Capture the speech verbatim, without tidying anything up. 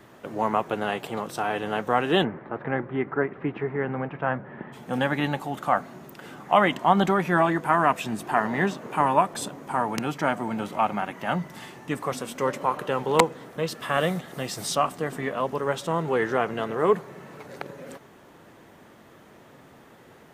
warm up, and then I came outside and I brought it in. That's going to be a great feature here in the wintertime. You'll never get in a cold car. Alright, on the door here are all your power options: power mirrors, power locks, power windows, driver windows automatic down. You of course have storage pocket down below, nice padding, nice and soft there for your elbow to rest on while you're driving down the road.